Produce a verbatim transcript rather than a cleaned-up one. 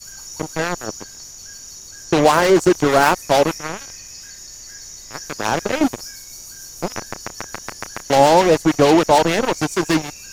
So why is a giraffe called a giraffe? That's a dramatic name. As long as we go with all the animals, this is a